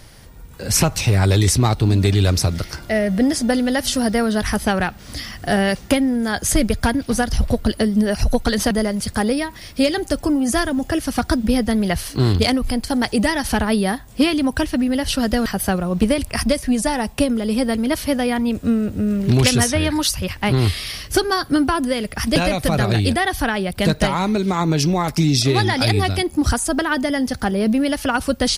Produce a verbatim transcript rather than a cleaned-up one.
سطحي على اللي سمعته من دليل مصدق. بالنسبة لملف شهداء وجرحى الثورة، كان سابقا وزارة حقوق حقوق الإنسان الانتقالية هي لم تكن وزارة مكلفة فقط بهذا الملف، م. لأنه كانت فما إدارة فرعية هي اللي مكلفة بملف شهداء وجرحى الثورة، وبذلك أحداث وزارة كاملة لهذا الملف هذا يعني الكلام هذا مش صحيح. أي. ثم من بعد ذلك أحداث الدولة إدارة فرعية كانت تتعامل مع مجموعة لجان ولا لأنها أيضا. كانت مخصصة بالعدالة الانتقالية بملف العفو التشريعي